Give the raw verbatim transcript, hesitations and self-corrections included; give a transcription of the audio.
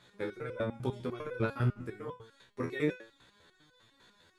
un poquito más relajante, ¿no? Porque